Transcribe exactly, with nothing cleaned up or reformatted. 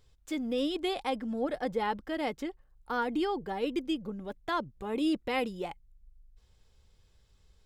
चेन्नई दे एगमोर अजैबघरै च audio guide दी गुणवत्ता बड़ी भैड़ी ऐ।